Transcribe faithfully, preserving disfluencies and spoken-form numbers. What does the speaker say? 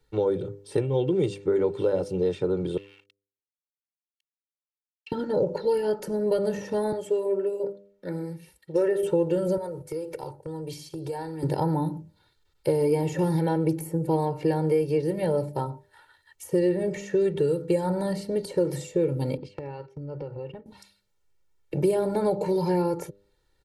oydu. Senin oldu mu hiç böyle okul hayatında yaşadığın bir zor? Yani okul hayatımın bana şu an zorluğu ım, böyle sorduğun zaman direkt aklıma bir şey gelmedi ama e, yani şu an hemen bitsin falan filan diye girdim ya lafa. Sebebim şuydu, bir yandan şimdi çalışıyorum, hani iş hayatında da varım. Bir yandan okul hayatı.